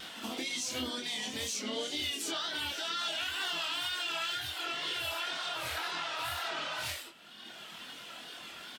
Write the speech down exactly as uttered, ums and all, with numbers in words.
بیشونی نشونی تو ندارم.